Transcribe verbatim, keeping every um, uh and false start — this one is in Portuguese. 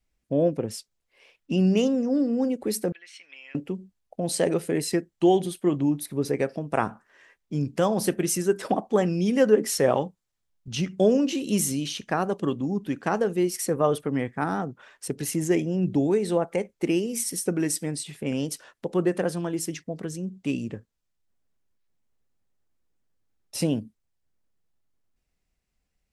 compras, e nenhum único estabelecimento consegue oferecer todos os produtos que você quer comprar. Então, você precisa ter uma planilha do Excel de onde existe cada produto, e cada vez que você vai ao supermercado, você precisa ir em dois ou até três estabelecimentos diferentes para poder trazer uma lista de compras inteira. Sim.